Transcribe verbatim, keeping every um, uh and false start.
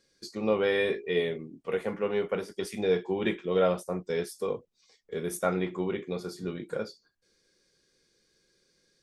Es que uno ve, eh, por ejemplo, a mí me parece que el cine de Kubrick logra bastante esto, eh, de Stanley Kubrick, no sé si lo ubicas.